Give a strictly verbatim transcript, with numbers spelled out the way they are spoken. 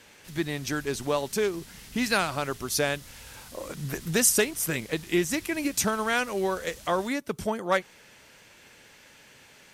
been injured as well, too. He's not one hundred percent. This Saints thing, is it going to get turned around, or are we at the point right